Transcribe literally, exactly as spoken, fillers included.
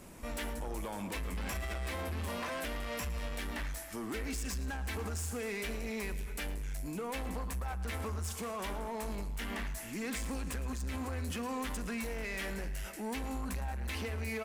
Hold on, brother man, you gotta hold on. The race is not for the swift, no, but battle for the strong. It's for those who endure to the end. Ooh, gotta carry on.